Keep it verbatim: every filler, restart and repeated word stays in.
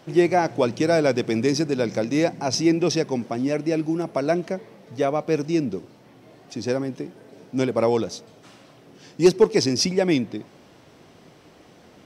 Llega a cualquiera de las dependencias de la alcaldía haciéndose acompañar de alguna palanca, ya va perdiendo. Sinceramente, no le para bolas. Y es porque sencillamente